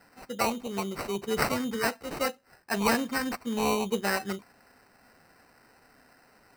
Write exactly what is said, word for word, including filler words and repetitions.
the banking industry to assume directorship of Young Times Community Development